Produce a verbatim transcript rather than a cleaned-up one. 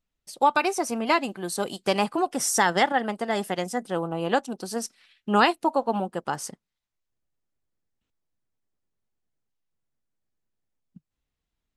o apariencia similar incluso, y tenés como que saber realmente la diferencia entre uno y el otro. Entonces, no es poco común que pase.